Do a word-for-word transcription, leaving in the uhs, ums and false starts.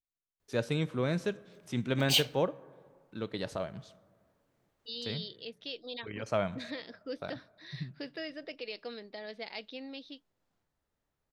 Se hacen influencers simplemente por lo que ya sabemos. Y ¿Sí? es que, mira, Lo que ya sabemos. O justo, sea, justo eso te quería comentar. O sea, aquí en México